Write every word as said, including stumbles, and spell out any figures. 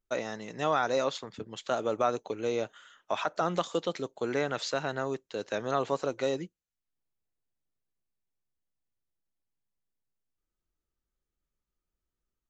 يعني ناوي على ايه اصلا في المستقبل بعد الكلية؟ او حتى عندك خطط للكلية نفسها ناوي ت- تعملها الفترة الجاية دي؟